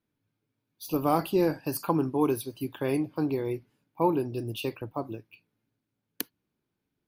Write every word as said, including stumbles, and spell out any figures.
Slovakia has common borders with Ukraine, Hungary, Poland and the Czech Republic.